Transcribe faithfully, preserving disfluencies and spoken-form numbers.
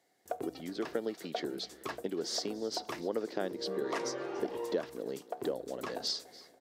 with user-friendly features into a seamless, one-of-a-kind experience that you definitely don't want to miss.